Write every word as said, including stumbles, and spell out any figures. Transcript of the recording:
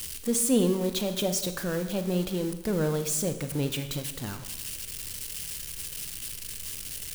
The scene which had just occurred had made him thoroughly sick of Major Tifto.